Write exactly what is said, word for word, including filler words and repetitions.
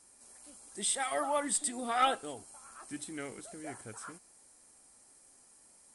The shower water's too hot! Oh. Did you know it was gonna be a cutscene?